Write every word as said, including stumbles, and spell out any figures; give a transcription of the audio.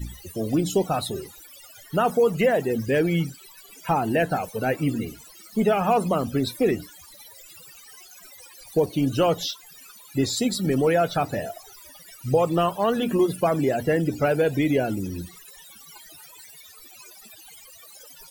for Windsor Castle. Na for there dem bury her later for that evening with her husband Prince Philip for King George the Sixth Memorial Chapel. But now only close family attend the private burial.